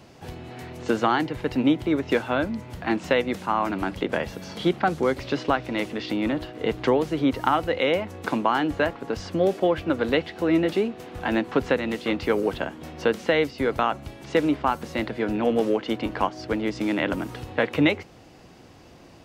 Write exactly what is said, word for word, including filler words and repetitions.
It's designed to fit in neatly with your home and save you power on a monthly basis. Heat pump works just like an air conditioning unit. It draws the heat out of the air, combines that with a small portion of electrical energy, and then puts that energy into your water. So it saves you about seventy-five percent of your normal water heating costs when using an element. So it connects